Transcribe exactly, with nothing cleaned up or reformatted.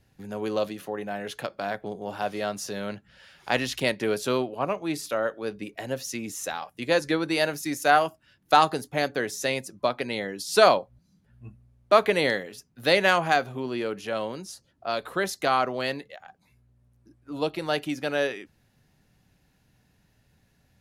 Even though we love you, 49ers cutback, we'll, we'll have you on soon. I just can't do it. So why don't we start with the N F C South? You guys good with the N F C South? Falcons, Panthers, Saints, Buccaneers. So Buccaneers, they now have Julio Jones, uh, Chris Godwin, looking like he's going to